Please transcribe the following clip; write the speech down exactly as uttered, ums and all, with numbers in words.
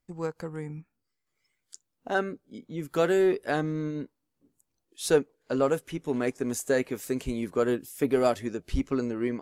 the worker room? Um, you've got to, um, so a lot of people make the mistake of thinking you've got to figure out who the people in the room